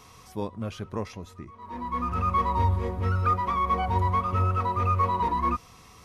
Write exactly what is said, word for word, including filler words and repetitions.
naše prošlosti.